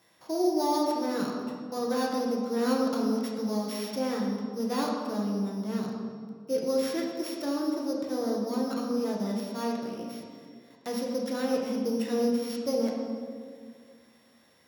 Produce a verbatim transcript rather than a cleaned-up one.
Pull walls round, or rather the ground on which the walls stand, without throwing them down. It will shift the stones of a pillar one on the other sideways, as if a giant had been trying to spin it.